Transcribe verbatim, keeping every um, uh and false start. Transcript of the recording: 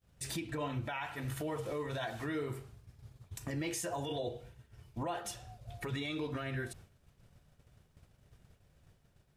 keep going back and forth over that groove, it makes it a little rut for the angle grinder.